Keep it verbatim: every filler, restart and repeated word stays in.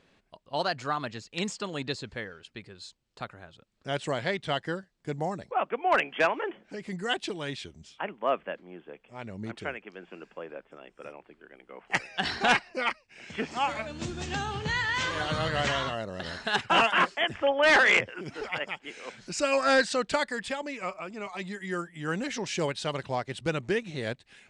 all that drama just instantly disappears because Tucker has it. That's right. Hey, Tucker. Good morning. Well, good morning, gentlemen. Hey, congratulations. I love that music. I know, me I'm too. I'm trying to convince them to play that tonight, but I don't think they're going to go for it. Just all right. Moving on now. All right, all right, all right, all right. All right. It's hilarious. Thank you. So, uh, so Tucker, tell me, uh, you know, your your your initial show at seven o'clock. It's been a big hit.